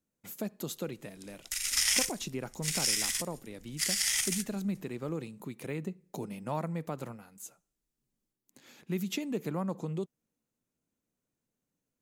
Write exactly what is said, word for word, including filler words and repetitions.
Perfetto storyteller, capace di raccontare la propria vita e di trasmettere i valori in cui crede con enorme padronanza. Le vicende che lo hanno condotto